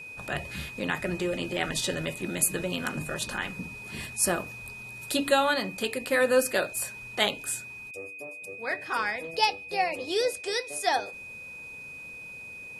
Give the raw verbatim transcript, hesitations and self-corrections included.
but you're not going to do any damage to them if you miss the vein on the first time. So keep going and take good care of those goats. Thanks. Work hard. Get dirty. Use good soap.